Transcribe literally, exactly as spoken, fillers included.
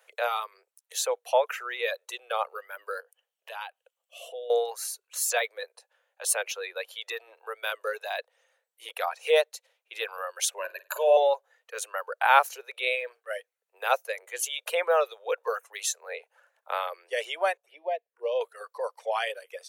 um, so Paul Kariya did not remember that whole segment, essentially. Like, he didn't remember that he got hit. He didn't remember scoring the goal. Doesn't remember after the game. Right. Nothing. Because he came out of the woodwork recently. Um, yeah, he went he went rogue or, or quiet, I guess